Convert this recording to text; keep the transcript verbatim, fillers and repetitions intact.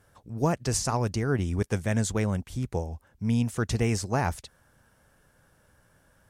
What does solidarity with the Venezuelan people mean for today's left?